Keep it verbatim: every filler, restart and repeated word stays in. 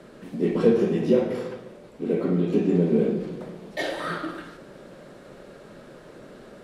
des prêtres et des diacres de la communauté d'Emmanuel.